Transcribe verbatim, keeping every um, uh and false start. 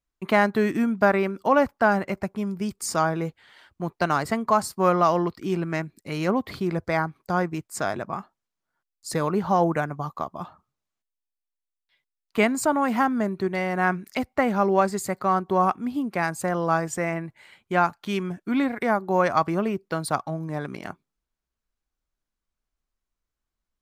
kääntyi ympäri, olettaen, että Kim vitsaili, mutta naisen kasvoilla ollut ilme ei ollut hilpeä tai vitsaileva. Se oli haudan vakava. Ken sanoi hämmentyneenä, ettei haluaisi sekaantua mihinkään sellaiseen, ja Kim ylireagoi avioliittonsa ongelmia.